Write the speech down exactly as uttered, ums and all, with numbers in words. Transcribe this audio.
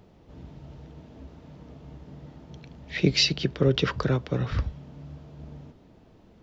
фиксики против крапоров